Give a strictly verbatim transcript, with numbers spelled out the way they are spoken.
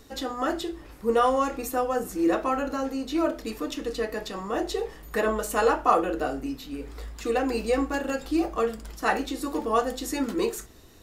चम्मच भुना हुआ और पिसा हुआ जीरा पाउडर डाल दीजिए और थ्री फोर छोटे चाय का चम्मच गरम मसाला पाउडर डाल दीजिए। चूल्हा मीडियम पर रखिए और सारी चीज़ों को बहुत अच्छे से मिक्स